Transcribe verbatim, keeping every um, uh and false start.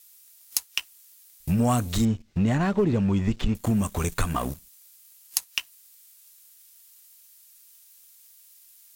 Mwangi ni aragurire muithikiri kuma kuri Kamau.